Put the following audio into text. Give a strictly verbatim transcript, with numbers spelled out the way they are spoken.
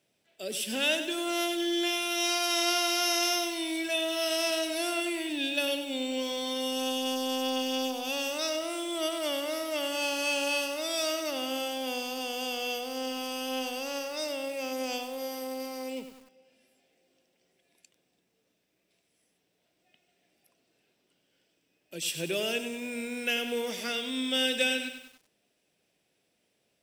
أشهد أن لا إله إلا الله أشهد أن محمدًا